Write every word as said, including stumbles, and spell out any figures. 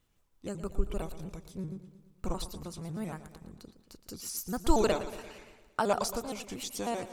jakby kultura w tym takim prostym rozumieniu, jak to, to, to, to jest natura. Ale ostatnio rzeczywiście